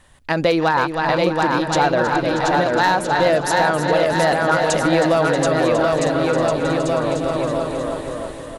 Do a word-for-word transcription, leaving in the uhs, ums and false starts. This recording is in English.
And they laughed, and they looked at each other, and at last Bibbs found what it meant not to be alone in the world.